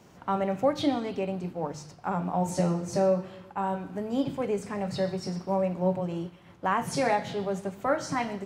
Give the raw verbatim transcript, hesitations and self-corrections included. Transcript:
um, and unfortunately getting divorced um, also. So um, the need for these kind of services growing globally. Last year actually was the first time in the